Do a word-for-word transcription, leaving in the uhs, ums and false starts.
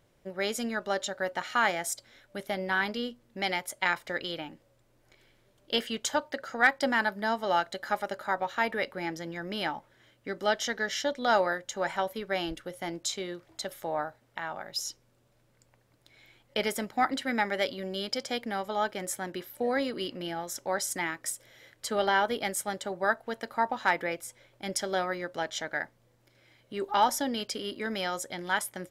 raising your blood sugar at the highest within ninety minutes after eating. If you took the correct amount of Novolog to cover the carbohydrate grams in your meal, your blood sugar should lower to a healthy range within two to four hours. It is important to remember that you need to take Novolog insulin before you eat meals or snacks to allow the insulin to work with the carbohydrates and to lower your blood sugar. You also need to eat your meals in less than